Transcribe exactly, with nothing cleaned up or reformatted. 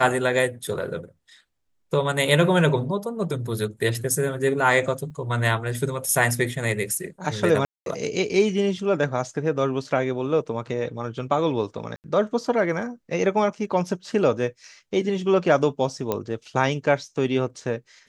কাজে লাগাই চলে যাবে। তো মানে এরকম এরকম নতুন নতুন প্রযুক্তি আসতেছে, যেগুলো আগে কত মানে আমরা শুধুমাত্র সায়েন্স ফিকশনে দেখছি। আসলে যেটা মানে বললাম। এ- এ- এই জিনিসগুলো দেখো, আজকে থেকে দশ বছর আগে বললেও তোমাকে মানুষজন পাগল বলতো, মানে দশ বছর আগে না, এ- এরকম আর কি কনসেপ্ট ছিল যে এই জিনিসগুলো কি আদৌ পসিবল, যে ফ্লাইং কার্স তৈরি হচ্ছে,